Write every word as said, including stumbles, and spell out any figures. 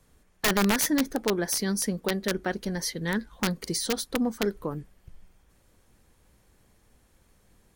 Además en esta población se encuentra el Parque Nacional Juan Crisóstomo Falcón.